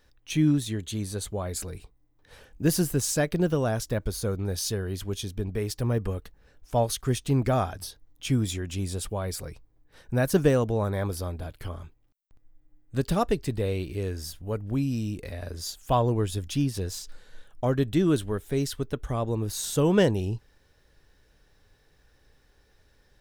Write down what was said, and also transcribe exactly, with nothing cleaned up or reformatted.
Choose your Jesus wisely. This is the second to the last episode in this series, which has been based on my book, False Christian Gods, Choose Your Jesus Wisely. And that's available on Amazon dot com. The topic today is what we, as followers of Jesus, are to do as we're faced with the problem of so many